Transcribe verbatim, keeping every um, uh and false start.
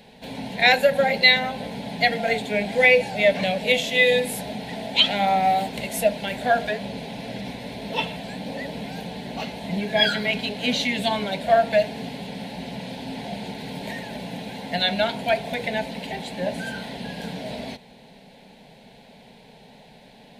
As of right now, everybody's doing great. We have no issues, uh, except my carpet. And you guys are making issues on my carpet. And I'm not quite quick enough to catch this.